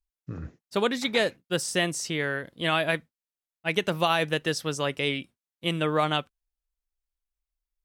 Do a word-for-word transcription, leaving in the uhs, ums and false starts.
Hmm. So what did you get the sense here? You know, I, I I get the vibe that this was like a in the run up